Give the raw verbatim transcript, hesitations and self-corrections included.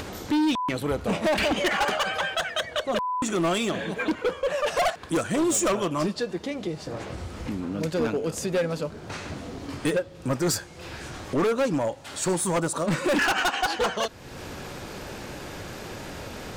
ピーやそれやったらしかないやん。いや編集あるからなんちょっとケンケンしてます、うん、もうちょっと落ち着いてやりましょう。え待ってください、俺が今少数派ですか